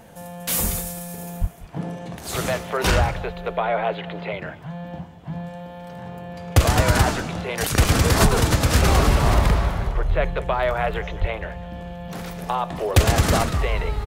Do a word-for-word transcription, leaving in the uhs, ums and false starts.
Prevent further access to the biohazard container. Biohazard container. Protect the biohazard container. Op four, last stop standing.